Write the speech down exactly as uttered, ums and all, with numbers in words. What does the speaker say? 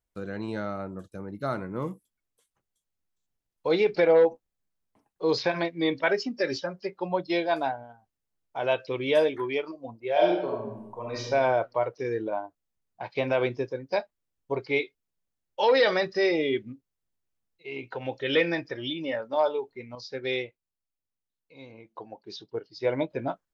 soberanía norteamericana, ¿no? Oye, pero, o sea, me, me parece interesante cómo llegan a, a la teoría del gobierno mundial con, con esta parte de la Agenda dos mil treinta, porque obviamente eh, como que leen entre líneas, ¿no? Algo que no se ve eh, como que superficialmente, ¿no?